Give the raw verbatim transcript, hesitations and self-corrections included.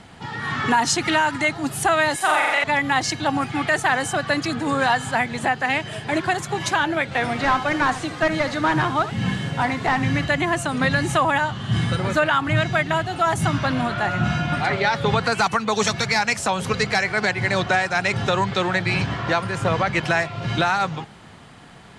नाशिकला अगदी एक उत्सव आहे असं वाटतंय, कारण नाशिकला मोठमोठ्या सारस्वतांची धूळ आज झाडली जात आहे आणि खरंच खूप छान वाटतंय. म्हणजे आपण नाशिककर यजमान आहोत आणि त्यानिमित्ताने हा संमेलन सोहळा जो लांबणीवर पडला होता तो आज संपन्न होत आहे. यासोबतच आपण बघू शकतो की अनेक सांस्कृतिक कार्यक्रम या ठिकाणी होत आहेत. अनेक तरुण तरुणींनी यामध्ये सहभाग घेतला आहे.